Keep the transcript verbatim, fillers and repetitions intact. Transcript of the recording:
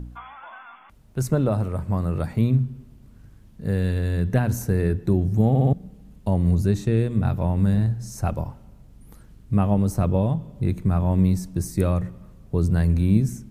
بسم الله الرحمن الرحیم. درس دوم، آموزش مقام صبا. مقام صبا یک مقامی است بسیار حزن‌انگیز